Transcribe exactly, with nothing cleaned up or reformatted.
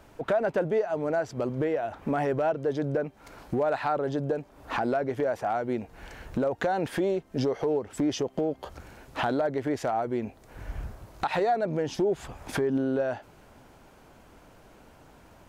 وكانت البيئة مناسبة، البيئة ما هي باردة جدا ولا حارة جدا، حنلاقي فيها ثعابين. لو كان في جحور في شقوق حنلاقي فيه ثعابين. احيانا بنشوف في